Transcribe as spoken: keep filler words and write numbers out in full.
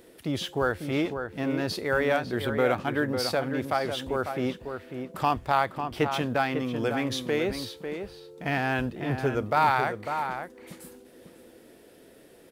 fifty square feet in this area. There's about one hundred seventy-five square feet compact kitchen, dining, living space. And into the back,